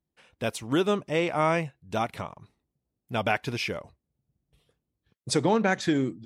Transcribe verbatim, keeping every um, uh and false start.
That's rhythm A I dot com. Now back to the show. So going back to